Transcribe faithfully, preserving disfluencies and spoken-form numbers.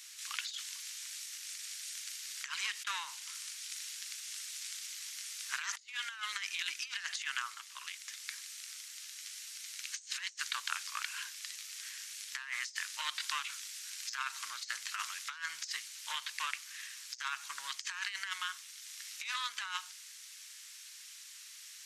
polesu. Da li je to racionalna ili iracionalna politika? Sve se to tako radi. Daje se otpor zakonu o centralnoj banci, otpor zakonu o carinama i onda